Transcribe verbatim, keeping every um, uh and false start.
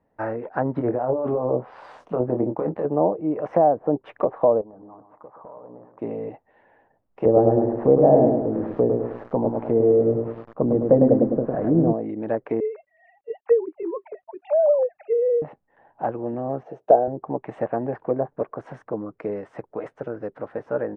Ay, han llegado los, los delincuentes, ¿no? Y, o sea, son chicos jóvenes, ¿no? Chicos jóvenes que, que van a la escuela y después como que convierten delitos ahí, ¿no? Y mira que este último que escuchaba es que algunos están como que cerrando escuelas por cosas como que secuestros de profesores.